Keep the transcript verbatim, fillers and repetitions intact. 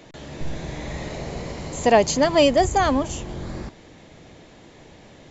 срочно выйду замуж